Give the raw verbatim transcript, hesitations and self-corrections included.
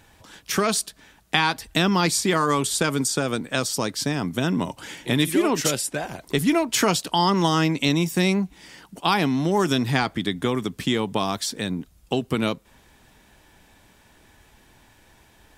Trust at M I C R O seven seven S like Sam, Venmo. And if, if you, you don't, don't trust that, if you don't trust online anything, I am more than happy to go to the P O box and open up